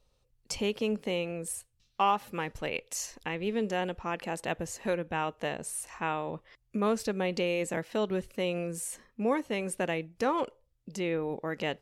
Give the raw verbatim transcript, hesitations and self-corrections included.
taking things off my plate. I've even done a podcast episode about this, how most of my days are filled with things, more things that I don't do or get